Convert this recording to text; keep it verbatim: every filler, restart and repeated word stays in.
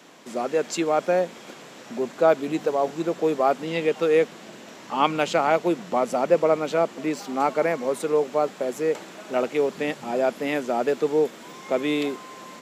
ज़्यादा अच्छी बात है। गुटखा बीड़ी तंबाकू की तो कोई बात नहीं है, ये तो एक आम नशा है, कोई ज़्यादा बड़ा नशा प्लीज़ ना करें। बहुत से लोगों के पास पैसे लड़के होते हैं, आ जाते हैं ज़्यादा, तो वो कभी